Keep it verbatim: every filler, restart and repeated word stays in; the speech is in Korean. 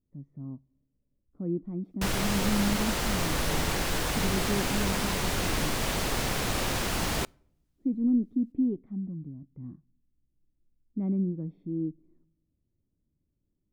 서서 거의 반 시간 동안 회중은 깊이 감동되었다. 나는 이것이